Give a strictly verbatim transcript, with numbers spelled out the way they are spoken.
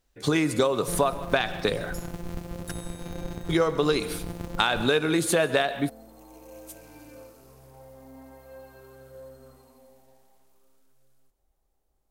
Please go the fuck back there. Your belief. I've literally said that before.